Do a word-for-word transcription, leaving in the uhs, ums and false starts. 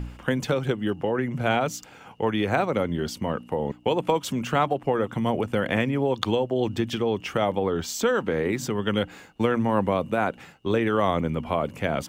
printout of your boarding pass, or do you have it on your smartphone? Well, the folks from Travelport have come out with their annual Global Digital Traveler Survey, so we're going to learn more about that later on in the podcast.